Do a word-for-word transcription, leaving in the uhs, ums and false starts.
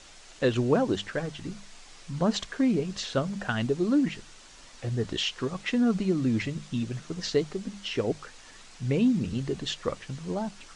as well as tragedy, must create some kind of illusion, and the destruction of the illusion, even for the sake of a joke, may mean the destruction of laughter.